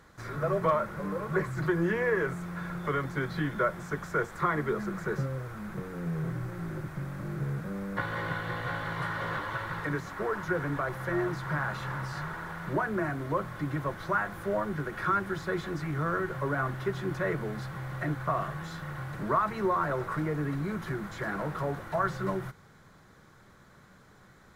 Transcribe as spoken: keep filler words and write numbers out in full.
But it's been years for them to achieve that success, tiny bit of success. In a sport driven by fans' passions, one man looked to give a platform to the conversations he heard around kitchen tables and pubs. Robbie Lyle created a YouTube channel called Arsenal